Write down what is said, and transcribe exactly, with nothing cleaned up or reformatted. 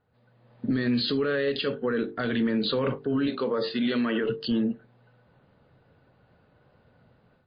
Mensura hecha por el agrimensor público Basilio Mallorquín.